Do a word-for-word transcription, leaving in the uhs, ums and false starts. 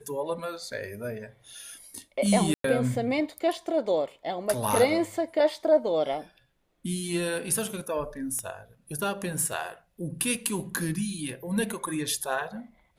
tola, mas é a ideia. É, e, é um uh, pensamento castrador, é uma claro. crença castradora. E, uh, e sabes o que eu estava a pensar? Eu estava a pensar o que é que eu queria, onde é que eu queria estar